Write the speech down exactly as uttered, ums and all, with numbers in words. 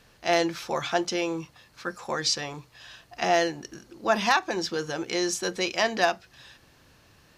and for hunting, for coursing. And what happens with them is that they end up